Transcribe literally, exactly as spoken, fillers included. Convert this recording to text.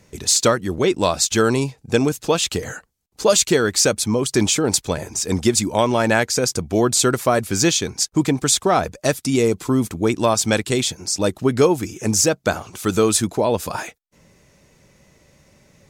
To start your weight loss journey, then with PlushCare. PlushCare accepts most insurance plans and gives you online access to board-certified physicians who can prescribe F D A-approved weight loss medications like Wegovy and Zepbound for those who qualify.